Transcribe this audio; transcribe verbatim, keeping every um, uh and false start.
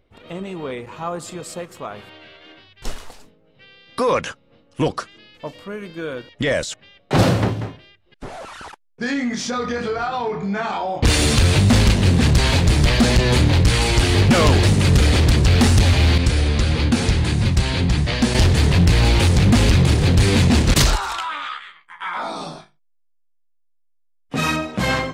Anyway, how is your sex life? Good. Look. Oh, pretty good. Yes. Things shall get loud now. No.